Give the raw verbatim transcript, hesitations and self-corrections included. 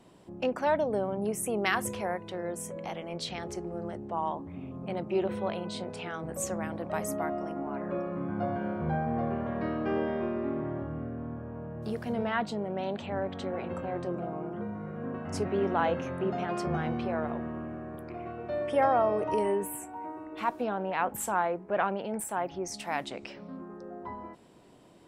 In Clair de Lune, you see masked characters at an enchanted moonlit ball in a beautiful ancient town that's surrounded by sparkling water. You can imagine the main character in Clair de Lune to be like the pantomime Pierrot. Pierrot is happy on the outside, but on the inside he's tragic.